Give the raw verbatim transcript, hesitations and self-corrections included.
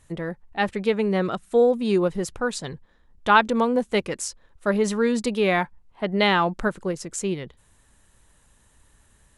after giving them a full view of his person, dived among the thickets, for his ruse de guerre had now perfectly succeeded.